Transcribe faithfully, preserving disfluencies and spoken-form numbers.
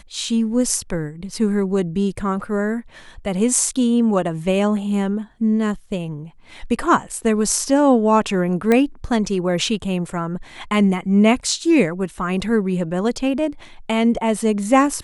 She whispered to her would-be conqueror that his scheme would avail him nothing, because there was still water in great plenty where she came from, and that next year would find her rehabilitated and as exasperated